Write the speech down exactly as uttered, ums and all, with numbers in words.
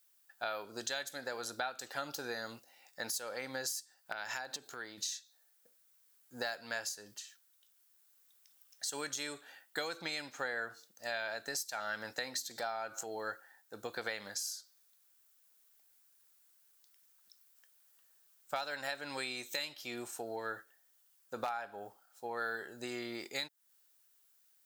uh, the judgment that was about to come to them. And so Amos uh, had to preach that message. So would you go with me in prayer uh, at this time, and thanks to God for the book of Amos. Father in heaven, we thank you for the Bible, for the